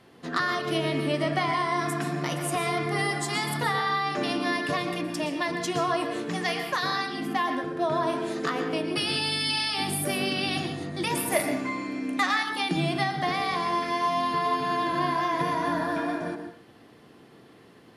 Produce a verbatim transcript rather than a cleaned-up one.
I can hear the bells, my temperature's climbing. I can't contain my joy, cause I finally found the boy I've been missing. Listen, I can hear the bells.